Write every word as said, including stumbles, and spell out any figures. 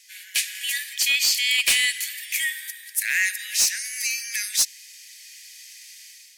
只是个过客，在我生命流逝。